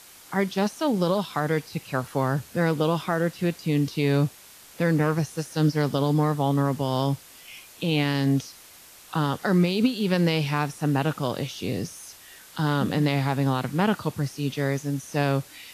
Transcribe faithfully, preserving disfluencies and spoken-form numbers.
are just a little harder to care for. They're a little harder to attune to. Their nervous systems are a little more vulnerable. And, um, or maybe even they have some medical issues, um, and they're having a lot of medical procedures. And so